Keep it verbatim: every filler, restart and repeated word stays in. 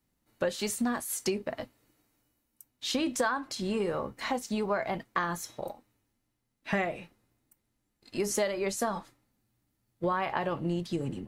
but she's not stupid. She dumped you because you were an asshole. Hey, you said it yourself. Why I don't need you anymore.